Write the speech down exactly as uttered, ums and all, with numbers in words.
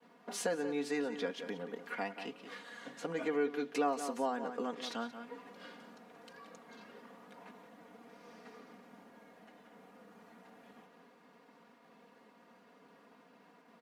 I'd say the New Zealand judge had been a bit cranky. Somebody give her a good glass of wine at lunchtime.